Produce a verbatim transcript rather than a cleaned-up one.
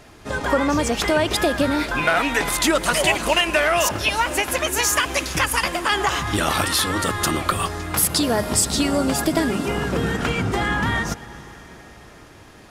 このままじゃ人は生きていけない。なんで月は助けに来ねえんだよ。地球は絶滅したって聞かされてたんだ。やはりそうだったのか。月は地球を見捨てたの？